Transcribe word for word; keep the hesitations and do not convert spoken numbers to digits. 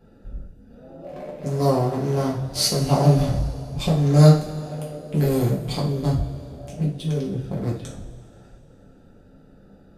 اللهم صل على محمد محمد عجل فرجه.